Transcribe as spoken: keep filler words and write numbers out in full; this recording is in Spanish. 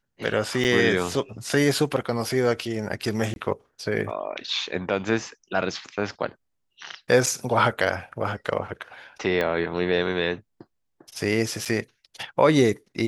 Pero sí es Julio. su- sí es súper conocido aquí, en- aquí en México. Sí. Ay, entonces, ¿la respuesta es cuál? Es Oaxaca, Oaxaca, Oaxaca. Sí, obvio, muy bien, muy bien. Sí, sí, sí. Oye,